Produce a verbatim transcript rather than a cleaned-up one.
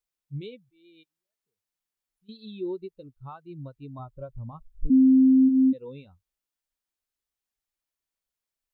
में बे सीईओ दी तनखाह दी मती मात्रा थमां रोइयां।